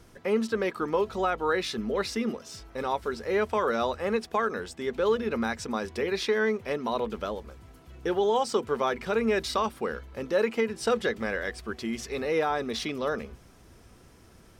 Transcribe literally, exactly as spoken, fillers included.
aims to make remote collaboration more seamless and offers A F R L and its partners the ability to maximize data sharing and model development. It will also provide cutting-edge software and dedicated subject matter expertise in A I and machine learning.